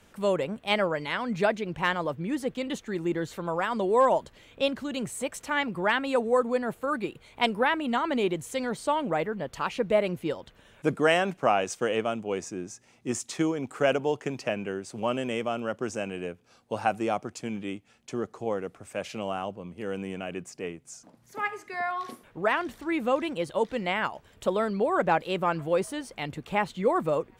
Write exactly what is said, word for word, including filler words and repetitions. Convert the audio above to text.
voting, and a renowned judging panel of music industry leaders from around the world, including six-time Grammy Award winner Fergie and Grammy-nominated singer-songwriter Natasha Bedingfield. The grand prize for Avon Voices is two incredible contenders, one an Avon representative, will have the opportunity to record a professional album here in the United States. Spice Girls! Round three voting is open now. To learn more about Avon Voices and to cast your vote,